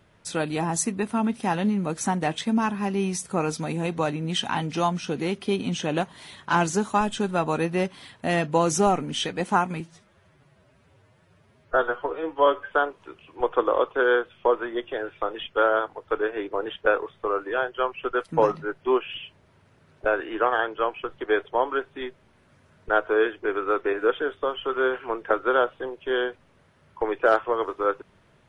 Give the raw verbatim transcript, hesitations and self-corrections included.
استرالیا هستید بفهمید که الان این واکسن در چه مرحله است، کارآزمایی‌های بالینیش انجام شده که انشالله عرضه خواهد شد و وارد بازار میشه. بفرمایید. بله، خب این واکسن مطالعات فاز یک انسانیش و مطالعه حیوانیش در استرالیا انجام شده. فاز دوش در ایران انجام شد که به اتمام رسید. نتایج به وزارت بهداشت ارسال شده. منتظر هستیم که کمیته اخلاق وزارت